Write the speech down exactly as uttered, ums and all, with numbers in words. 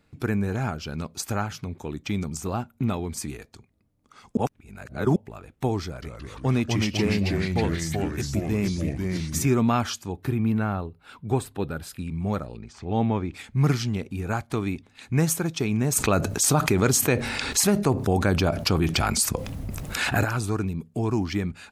preneraženo strašnom količinom zla na ovom svijetu. Opina, ruplave, požari, onečišćenje, bolesti, epidemije, siromaštvo, kriminal, gospodarski i moralni slomovi, mržnje i ratovi, nesreće i nesklad svake vrste, sve to pogađa čovječanstvo. Razornim oružjem